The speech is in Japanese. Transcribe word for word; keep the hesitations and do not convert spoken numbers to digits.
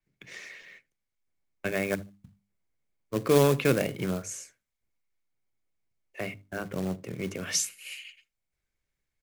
お互いが。僕も兄弟います。大変だなと思って見てました。